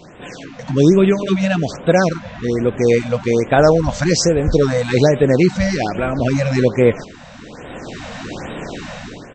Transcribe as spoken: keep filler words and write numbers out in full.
Como digo yo, uno viene a mostrar eh, lo que lo que cada uno ofrece dentro de la isla de Tenerife. Hablábamos ayer de lo que